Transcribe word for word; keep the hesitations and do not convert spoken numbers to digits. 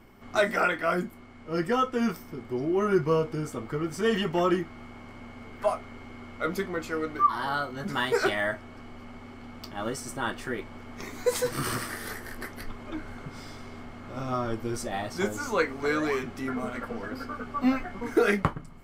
I got it, guys. I got this. Don't worry about this. I'm coming to save you, buddy. Fuck. I'm taking my chair with me. Uh, that's my chair. At least it's not a tree. Ah, uh, this asshole. This is like literally a demonic horse. Like.